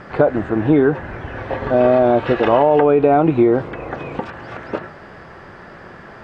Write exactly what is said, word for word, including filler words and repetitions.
Cutting from here, uh, take it all the way down to here.